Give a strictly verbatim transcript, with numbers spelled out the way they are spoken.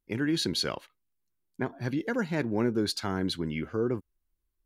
introduce himself. Now, have you ever had one of those times when you heard a